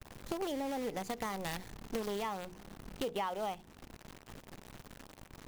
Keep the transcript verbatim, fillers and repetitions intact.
ช่วงนี้มันวันหยุดราชการนะรู้หรือยังหยุดยาวด้วย